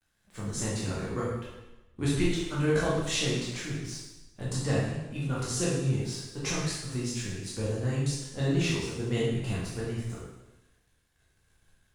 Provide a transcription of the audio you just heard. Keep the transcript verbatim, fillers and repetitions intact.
from the Santiago Road. It was pitched under a clump of shady trees, and today, even after seven years, the trunks of these trees bear the names and initials of the men who camped beneath them.